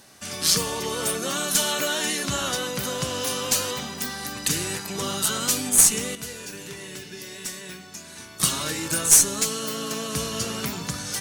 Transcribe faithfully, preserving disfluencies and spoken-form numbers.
Жолуңа карайладым, тек маған сер дебең, кайдасың?